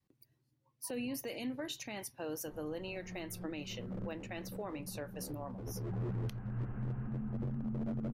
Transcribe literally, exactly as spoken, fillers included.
So use the inverse transpose of the linear transformation when transforming surface normals.